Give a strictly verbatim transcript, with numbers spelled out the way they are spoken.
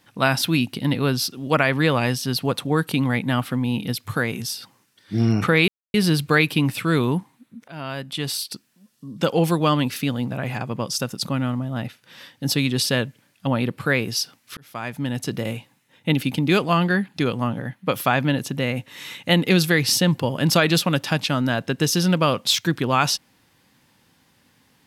last week, and it was what I realized is what's working right now for me is praise. Mm. Praise is breaking through uh, just the overwhelming feeling that I have about stuff that's going on in my life. And so you just said, I want you to praise for five minutes a day. And if you can do it longer, do it longer, but five minutes a day. And it was very simple. And so I just want to touch on that, that this isn't about scrupulosity.